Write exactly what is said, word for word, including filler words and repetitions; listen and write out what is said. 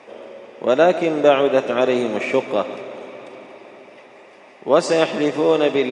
ولكن بعدت عليهم الشقة، وسيحلفون بالله